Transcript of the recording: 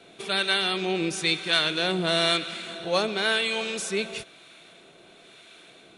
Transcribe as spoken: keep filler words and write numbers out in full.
فلا ممسك لها وما يمسك